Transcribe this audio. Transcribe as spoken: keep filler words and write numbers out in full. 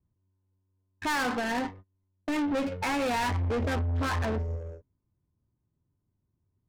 However, Sandwich area is a part of